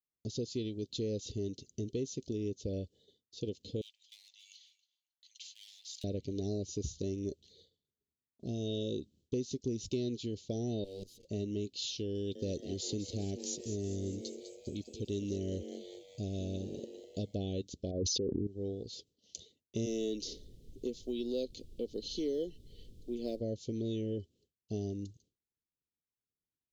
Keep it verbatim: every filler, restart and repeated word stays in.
associated with J S Hint, and basically it's a sort of code static analysis thing that uh, basically scans your files and makes sure that your syntax and what you've put in there uh, abides by certain rules. And if we look over here, we have our familiar um,